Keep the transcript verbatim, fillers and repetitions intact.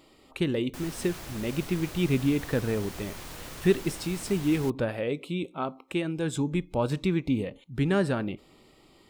के लाइफ में सिर्फ नेगेटिविटी रेडिएट कर रहे होते हैं। फिर इस चीज़ से ये होता है कि आपके अंदर जो भी पॉजिटिविटी है बिना जाने